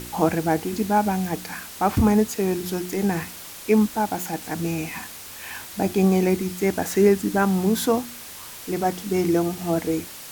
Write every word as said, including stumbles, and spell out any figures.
hore badudi ba bangata ba fumane tshebeletso tsena empa ba sa tlameha, ba kenyeleditse basebetsi ba mmuso le batho be leng hore